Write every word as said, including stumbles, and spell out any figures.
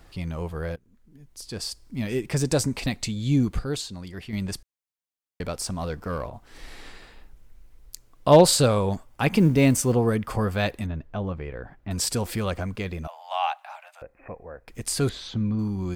over it. It's just, you know, because it, it doesn't connect to you personally. You're hearing this about some other girl. Also, I can dance Little Red Corvette in an elevator and still feel like I'm getting a lot out of the footwork. It's so smooth